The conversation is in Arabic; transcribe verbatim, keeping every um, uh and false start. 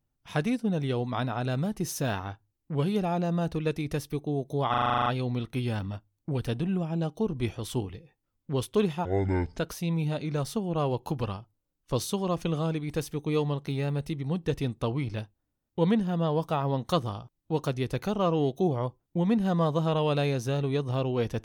حديثنا اليوم عن علامات الساعة، وهي العلامات التي تسبق وقوع يوم القيامة وتدل على قرب حصوله، واصطلح على تقسيمها إلى صغرى وكبرى، فالصغرى في الغالب تسبق يوم القيامة بمدة طويلة، ومنها ما وقع وانقضى وقد يتكرر وقوعه، ومنها ما ظهر ولا يزال يظهر ويتتابع.